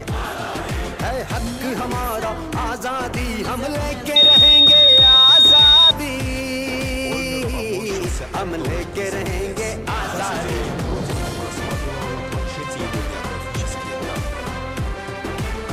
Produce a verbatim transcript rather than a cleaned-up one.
है हक हमारा आजादी, हम लेके रहेंगे आजादी, हम लेके रहेंगे आजादी।